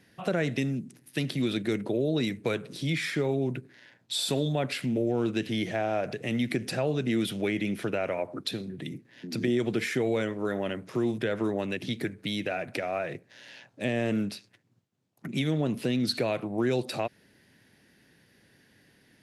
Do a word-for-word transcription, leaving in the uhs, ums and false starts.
Not that I didn't think he was a good goalie, but he showed so much more that he had, and you could tell that he was waiting for that opportunity mm-hmm. to be able to show everyone and prove to everyone that he could be that guy. And even when things got real tough,